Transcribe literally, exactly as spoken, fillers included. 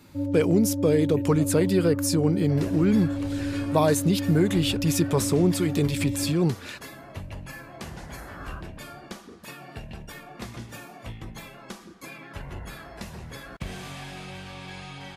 Bei uns bei der Polizeidirektion in Ulm war es nicht möglich, diese Person zu identifizieren.